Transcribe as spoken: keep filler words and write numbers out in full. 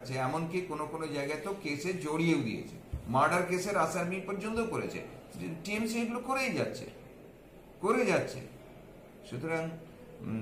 এমনকি কোনো কোনো জায়গায় তো কেসে জড়িয়েও দিয়েছে, মার্ডার কেসের আসামি পর্যন্ত করেছে। টিএমসি এগুলো করেই যাচ্ছে করে যাচ্ছে সুতরাং